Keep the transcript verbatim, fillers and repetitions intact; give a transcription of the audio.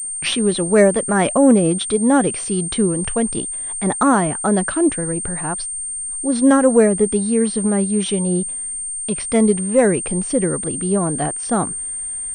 She was aware that my own age did not exceed two and twenty, and I, on the contrary perhaps, was not aware that the years of my Eugenie extended very considerably beyond that sum.